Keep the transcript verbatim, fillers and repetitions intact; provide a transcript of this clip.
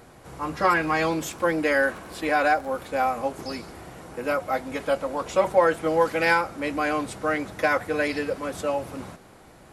I'm trying my own spring there, see how that works out. Hopefully that I can get that to work. So far it's been working out. Made my own springs, calculated it myself, and